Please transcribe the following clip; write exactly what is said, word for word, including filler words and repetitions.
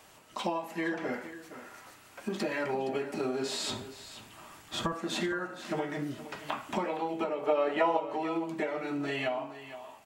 cloth here to just to add a little bit to this surface here, and we can put a little bit of uh, yellow glue down in the uh,